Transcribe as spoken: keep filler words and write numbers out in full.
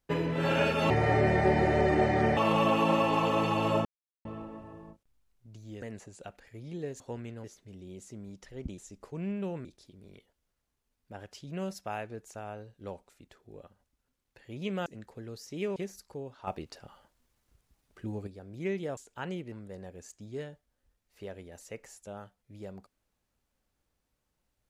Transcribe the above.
Mensis aprilis hominis millesimi tridecicundum icimi. Martinus Valbezal loquitur. Prima in Colosseo Cisco habita. Pluria milia annivim veneris die, feria sexta viam